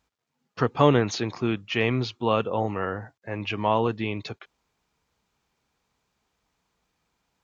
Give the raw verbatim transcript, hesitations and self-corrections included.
Proponents include James Blood Ulmer and Jamaaladeen Tookoon.